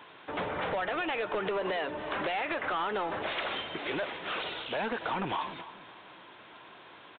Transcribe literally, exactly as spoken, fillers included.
புடவை நகை கொண்டு வந்த பேக காணோம். என்ன பேக காணுமா?